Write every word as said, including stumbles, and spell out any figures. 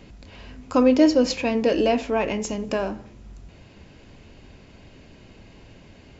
commuters were stranded left right and centre